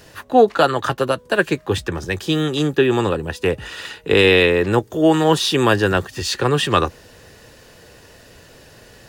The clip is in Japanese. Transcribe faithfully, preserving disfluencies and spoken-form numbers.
福岡の方だったら結構知ってますね。金印というものがありまして、えー、のこの島じゃなくて鹿の島だった。